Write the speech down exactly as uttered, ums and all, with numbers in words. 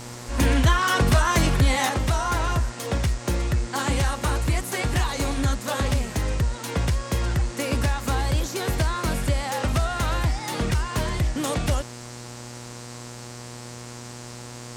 На двоих небо, а я в ответ сыграю на двоих. Ты говоришь, я стала стервой, но только